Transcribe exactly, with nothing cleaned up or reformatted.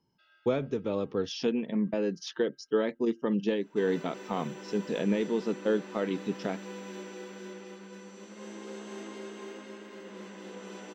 Web developers shouldn't embed scripts directly from jQuery dot com, since it enables a third party to track